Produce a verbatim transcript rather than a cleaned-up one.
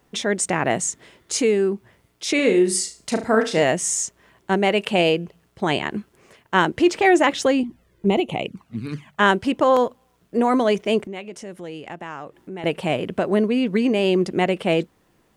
insured status to choose to purchase a Medicaid plan. Um, Peach Care is actually Medicaid. Mm-hmm. Um, people normally think negatively about Medicaid, but when we renamed Medicaid